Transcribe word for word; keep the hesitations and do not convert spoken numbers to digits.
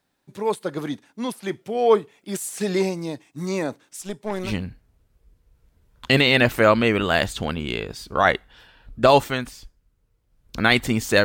просто говорит, ну, слепой, исцеление, нет, слепой... In the N F L, maybe the last twenty years, right? Dolphins, nineteen seventy.